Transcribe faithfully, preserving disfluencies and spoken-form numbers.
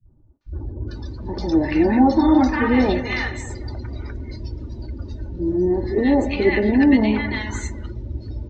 Ayan mo sama bananas. To the banana.